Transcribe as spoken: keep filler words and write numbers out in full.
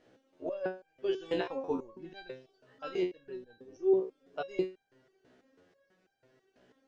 وتوجه نحو حلول. لذلك قضية الأجور، قضية